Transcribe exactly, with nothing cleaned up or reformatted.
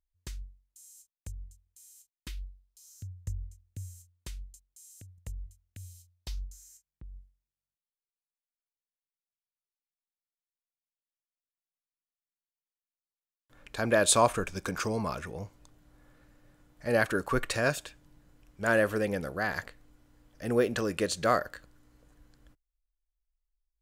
Time to add software to the control module. And after a quick test, mount everything in the rack and wait until it gets dark.